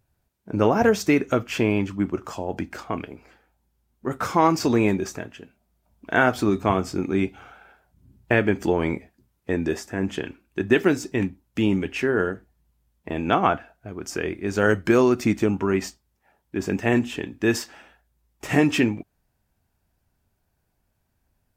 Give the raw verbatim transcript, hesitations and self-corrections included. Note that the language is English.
And the latter state of change we would call becoming. We're constantly in this tension. Absolutely constantly ebb and flowing in this tension. The difference in being mature and not, I would say, is our ability to embrace this intention, this tension.